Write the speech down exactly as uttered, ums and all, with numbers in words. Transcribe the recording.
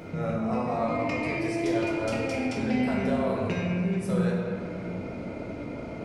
Uh, our objectives here uh, to cut down so that